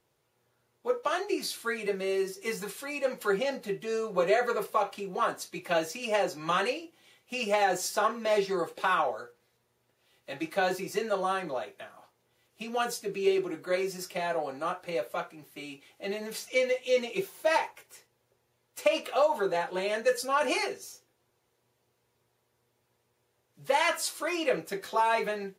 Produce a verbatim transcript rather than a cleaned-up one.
What Bundy's freedom is, is the freedom for him to do whatever the fuck he wants because he has money, he has some measure of power, and because he's in the limelight now. He wants to be able to graze his cattle and not pay a fucking fee, and in, in, in effect, take over that land that's not his. That's freedom to Cliven